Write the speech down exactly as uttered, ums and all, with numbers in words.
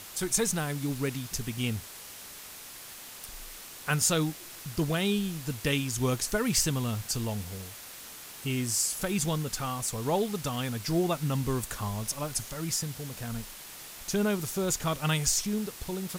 So it says now you're ready to begin. And so the way the days works, very similar to Long Haul, is phase one the task. So I roll the die and I draw that number of cards. I like it's a very simple mechanic. Turn over the first card and I assume that pulling from